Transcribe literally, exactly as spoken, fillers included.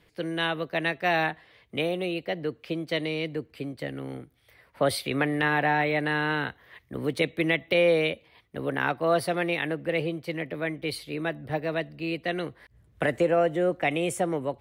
స్తున్నావు కనుక నేను ఇక దుఃఖించనే దుఃఖించను. ఓ శ్రీమన్నారాయణ, నువ్వు చెప్పినట్టే నువ్వు నా కోసమని అనుగ్రహించినటువంటి శ్రీమద్భగవద్గీతను ప్రతిరోజు కనీసము